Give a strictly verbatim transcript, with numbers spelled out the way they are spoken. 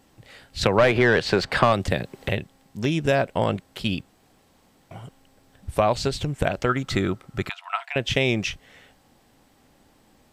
So right here it says content, and leave that on keep. File system FAT thirty-two, because we're not going to change